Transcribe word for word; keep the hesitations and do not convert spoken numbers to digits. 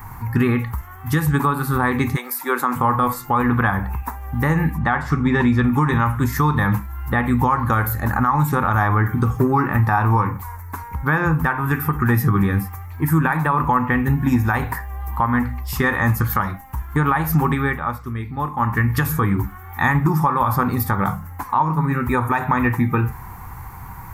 great just because the society thinks you're some sort of spoiled brat, then that should be the reason good enough to show them that you got guts and announce your arrival to the whole entire world. Well, that was it for today, civilians. If you liked our content, then please like, comment, share and subscribe. Your likes motivate us to make more content just for you. And do follow us on Instagram, our community of like-minded people